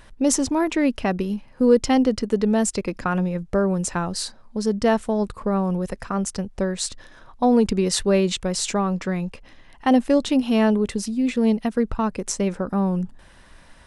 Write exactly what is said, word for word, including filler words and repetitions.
Missus Marjorie Kebby, who attended to the domestic economy of Berwin's house, was a deaf old crone with a constant thirst, only to be assuaged by strong drink, and a filching hand which was usually in every pocket save her own.